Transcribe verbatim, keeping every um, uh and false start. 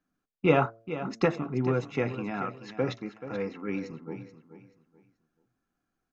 Yeah, it's definitely worth checking out, especially if the pay is reasonable.